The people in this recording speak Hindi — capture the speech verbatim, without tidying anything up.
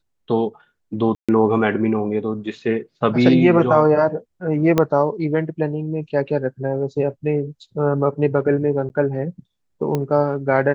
तो दो तीन लोग हम एडमिन होंगे, तो जिससे सभी अच्छा ये जो बताओ हम। यार, ये बताओ इवेंट प्लानिंग में क्या क्या रखना है वैसे। अपने अम, अपने बगल में एक अंकल हैं, तो उनका गार्डन